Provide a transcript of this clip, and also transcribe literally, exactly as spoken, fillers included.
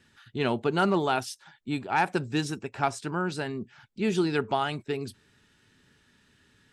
you know, but nonetheless, you, I have to visit the customers, and usually they're buying things